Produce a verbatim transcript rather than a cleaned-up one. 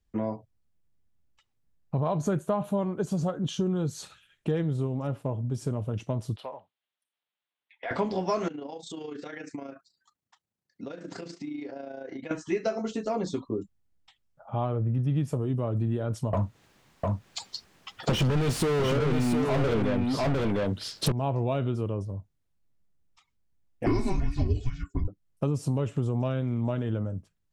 Genau. Aber abseits davon ist das halt ein schönes Game, so um einfach ein bisschen auf entspannt zu tauchen. Ja, kommt drauf an, wenn du auch so, ich sage jetzt mal, Leute triffst, die äh, ihr ganzes Leben daran besteht, ist auch nicht so cool. Ja, die, die gibt es aber überall, die die ernst machen. Ja. Zum Beispiel, wenn es so in so anderen, Games. anderen Games. So Marvel Rivals oder so. Ja, das ist zum Beispiel so mein, mein Element.